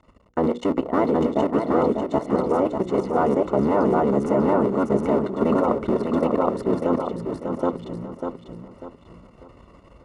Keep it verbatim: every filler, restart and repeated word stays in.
And it should be added that that was not adjustment rate, which is valid primarily not necessarily necessary to bring up, using bring up, use consumption, use consumption, consumption, consumption.